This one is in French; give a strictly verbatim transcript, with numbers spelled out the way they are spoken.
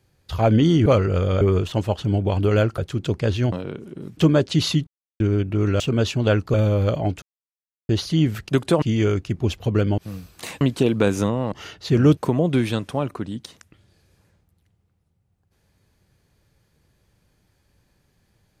Entre amis, euh, sans forcément boire de l'alcool à toute occasion. Euh, Automaticité de, de la consommation d'alcool euh, en tout festive Docteur... qui, euh, qui pose problème. Mmh. Michael Bazin, c'est le... comment devient-on alcoolique ?